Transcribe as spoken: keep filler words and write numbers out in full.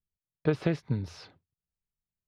Persistence.